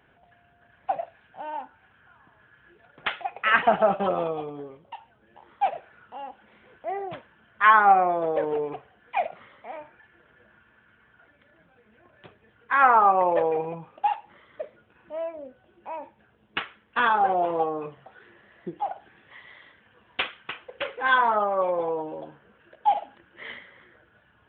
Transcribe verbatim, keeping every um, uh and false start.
Ow! Ow! Ow! Ow! Ow!